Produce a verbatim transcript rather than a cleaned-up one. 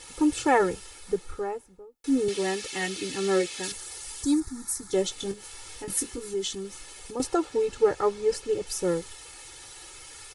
the contrary, the press, both in England and in America, teemed with suggestions and suppositions, most of which were obviously absurd.